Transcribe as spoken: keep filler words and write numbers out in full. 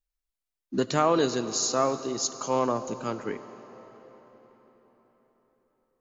The town is in the southeast corner of the country.